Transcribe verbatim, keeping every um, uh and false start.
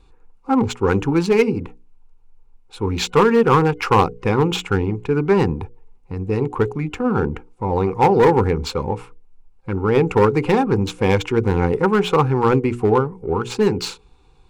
I must run to his aid." So he started on a trot downstream to the bend, and then quickly turned, falling all over himself, and ran toward the cabins faster than I ever saw him run before or since.